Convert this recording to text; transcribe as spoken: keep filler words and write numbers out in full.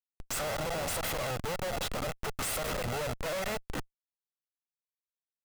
سواء صف أو دور اشتغلت بالصف اللي هو الدائري